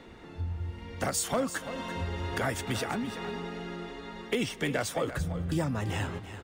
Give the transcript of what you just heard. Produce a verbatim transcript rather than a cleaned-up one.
Das Volk greift mich an? Ich bin das Volk. Ja, mein Herr.